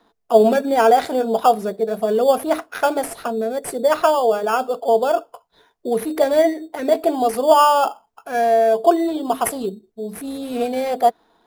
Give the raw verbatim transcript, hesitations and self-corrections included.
او مبني على اخر المحافظه كده، فاللي هو فيه خمس حمامات سباحه والعاب اكوا بارك، وفي كمان اماكن مزروعه آه كل المحاصيل، وفي هناك